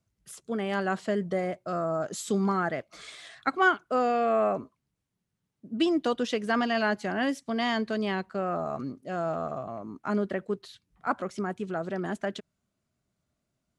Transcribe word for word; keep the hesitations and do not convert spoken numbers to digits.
spune ea la fel de uh, sumare. Acum, uh, bine, totuși, examenele naționale, spune Antonia că uh, anul trecut, aproximativ la vremea asta,